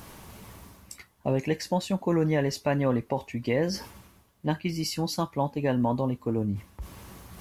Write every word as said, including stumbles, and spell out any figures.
Avec l'expansion coloniale espagnole et portugaise, l'Inquisition s'implante également dans les colonies.